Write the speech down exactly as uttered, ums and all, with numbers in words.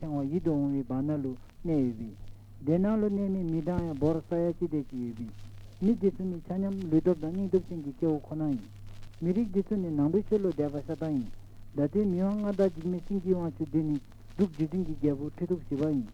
or you don't be banalu, navy. Denalo name Midaya Borsaya Chideki. Nijituni Chanyam, little Dani Dupinki Konai. Mirik Jituni Nambicholo Devasataini. That in Yanga that missing you want to Dini, Duk Jitinki Gabu Tituk Sivain.